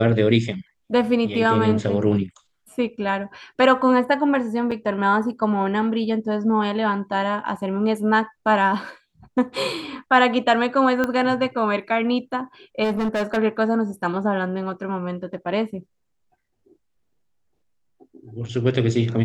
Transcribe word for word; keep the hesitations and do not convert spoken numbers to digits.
lugar de origen y ahí tiene un sabor Definitivamente. único. Sí, claro. Pero con esta conversación, Víctor, me da así como una hambrilla, entonces me voy a levantar a, a hacerme un snack para, para quitarme como esas ganas de comer carnita. Es, entonces, cualquier cosa nos estamos hablando en otro momento, ¿te parece? Por supuesto que sí,